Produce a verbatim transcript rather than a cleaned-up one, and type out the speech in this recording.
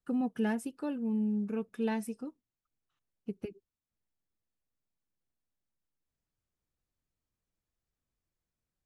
como clásico, algún rock clásico que te...